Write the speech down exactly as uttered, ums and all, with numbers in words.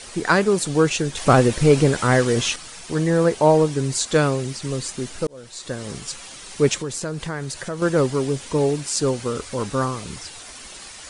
The idols worshipped by the pagan Irish were nearly all of them stones, mostly pillar stones, which were sometimes covered over with gold, silver, or bronze.